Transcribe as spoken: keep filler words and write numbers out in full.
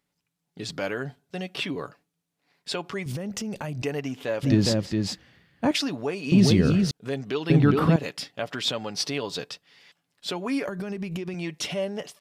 is better than a cure. So preventing identity theft is, theft is actually way easier, way easier than building than your building credit after someone steals it. So we are going to be giving you ten